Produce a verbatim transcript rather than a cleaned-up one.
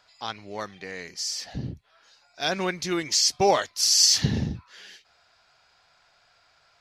on warm days. And when doing sports,